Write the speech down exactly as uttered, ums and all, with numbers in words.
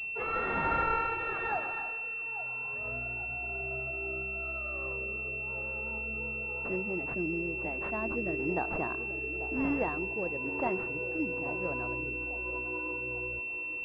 今天的圣日，在沙军的领导下，依然过着比战时更加热闹的日子。